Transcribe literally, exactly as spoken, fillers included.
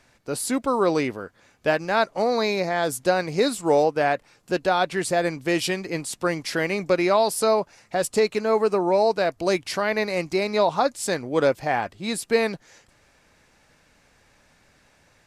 the super reliever that not only has done his role that the Dodgers had envisioned in spring training, but he also has taken over the role that Blake Treinen and Daniel Hudson would have had. He's been